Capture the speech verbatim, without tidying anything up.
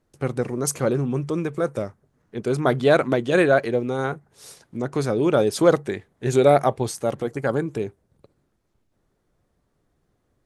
perder runas que valen un montón de plata. Entonces, maguear, maguear era, era una, una cosa dura, de suerte. Eso era apostar prácticamente.